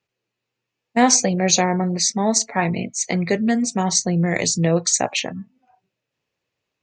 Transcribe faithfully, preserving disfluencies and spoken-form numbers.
Mouse lemurs are among the smallest primates, and Goodman's mouse lemur is no exception.